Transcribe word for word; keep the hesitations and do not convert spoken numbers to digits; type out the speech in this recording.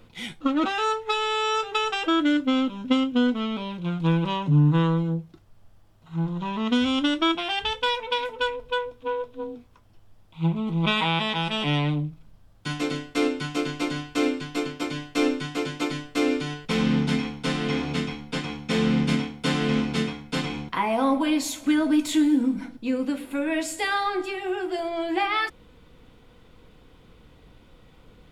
I always will be true. You're the first and you're the last.